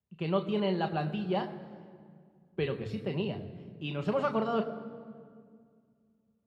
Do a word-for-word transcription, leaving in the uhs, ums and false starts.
que no tienen la plantilla, pero que sí tenían. Y nos hemos acordado